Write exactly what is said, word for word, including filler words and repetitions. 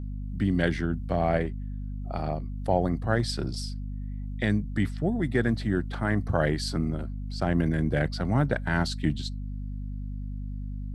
be measured by um, falling prices. And before we get into your time price and the Simon Index, I wanted to ask you just